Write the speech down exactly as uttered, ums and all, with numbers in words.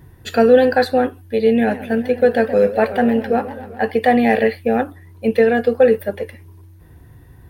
Euskaldunen kasuan, Pirinio Atlantikoetako departamentua Akitania erregioan integratuko litzateke.